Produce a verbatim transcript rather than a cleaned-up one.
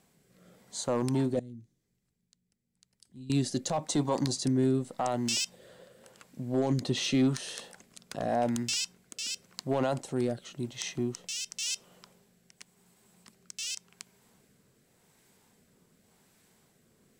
So, new game. You use the top two buttons to move and one to shoot. Um, one and three actually to shoot.